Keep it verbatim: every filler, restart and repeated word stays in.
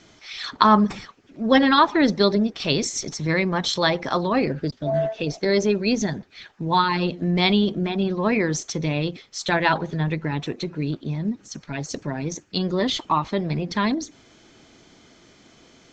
Um, when an author is building a case, it's very much like a lawyer who's building a case. There is a reason why many, many lawyers today start out with an undergraduate degree in, surprise, surprise, English, often, many times,